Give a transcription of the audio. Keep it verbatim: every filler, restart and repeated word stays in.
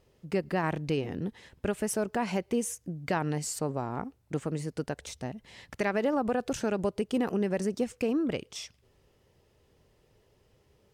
Guardian profesorka Hetis Ganesová, doufám, že se to tak čte, která vede laboratoř robotiky na univerzitě v Cambridge.